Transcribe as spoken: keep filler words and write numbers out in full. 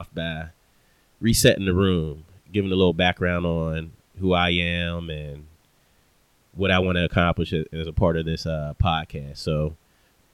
by resetting the room, giving a little background on who I am and what I want to accomplish as a part of this uh, podcast. So